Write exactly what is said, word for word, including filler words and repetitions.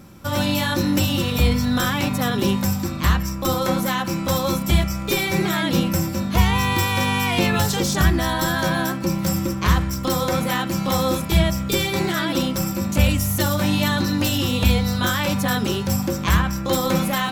Oh, yummy is my tummy. Apples, apples dipped in honey. Hey, Rosh Hashanah. Apples, apples dipped in honey. Tastes so yummy in my tummy.